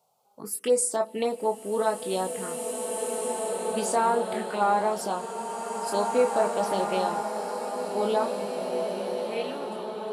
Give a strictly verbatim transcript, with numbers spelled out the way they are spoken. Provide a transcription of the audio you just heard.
उसके सपने को पूरा किया था। विशाल थकारा सा सोफे पर पसर गया, बोला,